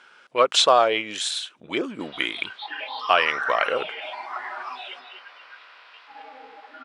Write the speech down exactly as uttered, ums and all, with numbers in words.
"What size will you be?" I inquired.